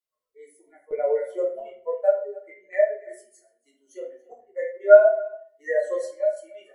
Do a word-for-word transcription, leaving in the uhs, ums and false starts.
Es una colaboración muy importante que tiene que ver precisa, instituciones públicas y privadas y de la sociedad civil.